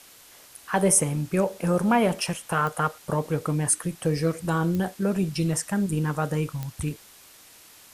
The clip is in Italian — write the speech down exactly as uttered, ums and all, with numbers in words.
Ad esempio, è ormai accertata, proprio come ha scritto Jordanes, l'origine scandinava dei Goti.